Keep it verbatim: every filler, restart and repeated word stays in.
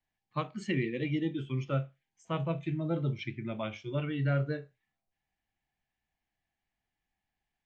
farklı seviyelere gelebilir. Sonuçta startup firmaları da bu şekilde başlıyorlar ve ileride